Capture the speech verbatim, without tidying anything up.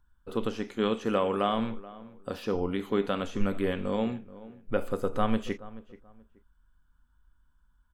הפצצות השקריות של העולם אשר הוליכו את האנשים לגיהנום בהפצתם את שקר